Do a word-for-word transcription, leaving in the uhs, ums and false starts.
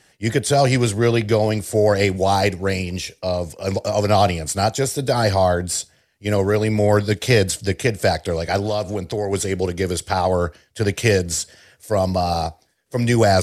You could tell he was really going for a wide range of, of, of an audience, not just the diehards, you know, really more the kids, the kid factor. Like I love when Thor was able to give his power to the kids from, uh, from New Asgard.